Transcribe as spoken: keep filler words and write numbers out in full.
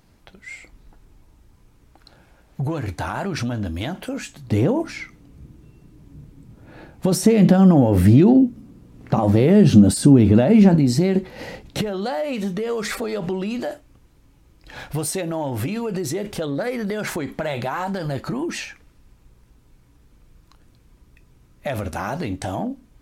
Guardar os mandamentos de Deus? Você então não ouviu, talvez na sua igreja, dizer que a lei de Deus foi abolida? Você não ouviu a dizer que a lei de Deus foi pregada na cruz? É verdade, então,